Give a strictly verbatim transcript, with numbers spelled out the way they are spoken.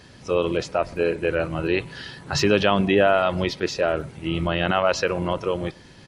todo el staff de, de Real Madrid. Ha sido ya un día muy especial y mañana va a ser un otro muy